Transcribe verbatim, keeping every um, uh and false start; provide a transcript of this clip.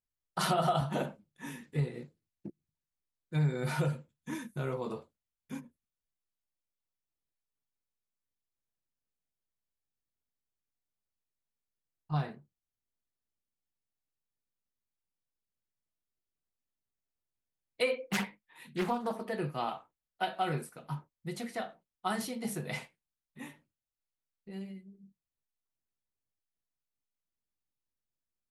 あははええ、うん。なるほど。はい。え、日本のホテルがあ、あるんですか？あ、めちゃくちゃ安心ですね。えー